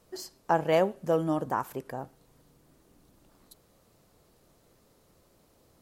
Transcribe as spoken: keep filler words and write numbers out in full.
arreu del nord d'Àfrica.